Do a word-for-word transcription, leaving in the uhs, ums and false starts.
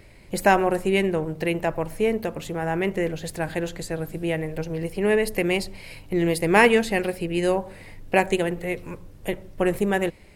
Estábamos recibiendo un treinta por ciento aproximadamente de los extranjeros que se recibían en dos mil diecinueve. Este mes, en el mes de mayo, se han recibido prácticamente por encima del